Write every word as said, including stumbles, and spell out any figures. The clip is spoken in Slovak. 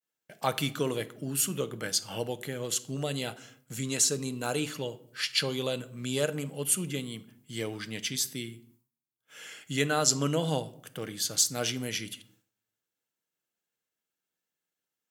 Akýkoľvek úsudok bez hlbokého skúmania, vynesený narýchlo, s čo i len miernym odsúdením, je už nečistý. Je nás mnoho, ktorí sa snažíme žiť